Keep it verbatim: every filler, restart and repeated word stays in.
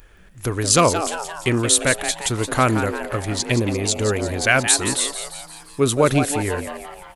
The result, in respect to the conduct of his enemies during his absence, was what he feared.